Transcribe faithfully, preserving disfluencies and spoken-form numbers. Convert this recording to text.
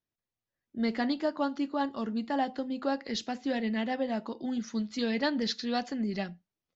Mekanika kuantikoan orbital atomikoak espazioaren araberako uhin funtzio eran deskribatzen dira.